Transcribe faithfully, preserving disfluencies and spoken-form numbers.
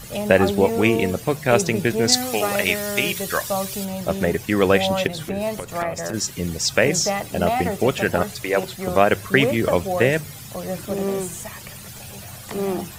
And that is what we in the podcasting business call a feed drop. I've made a few relationships with podcasters in the space, and I've been fortunate enough to be able to provide a preview of their... Or you're sort of a sack of potatoes.